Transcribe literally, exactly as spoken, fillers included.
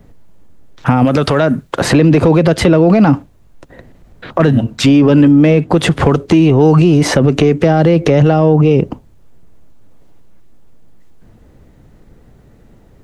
हाँ मतलब थोड़ा स्लिम दिखोगे तो अच्छे लगोगे ना। और जीवन में कुछ फुर्ती होगी, सबके प्यारे कहलाओगे।